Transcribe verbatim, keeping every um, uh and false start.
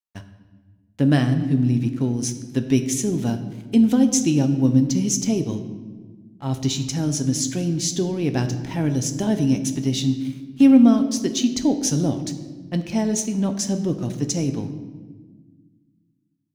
The man, whom Levy calls the Big Silver, invites the young woman to his table. After she tells him a strange story about a perilous diving expedition, he remarks that she talks a lot and carelessly knocks her book off the table.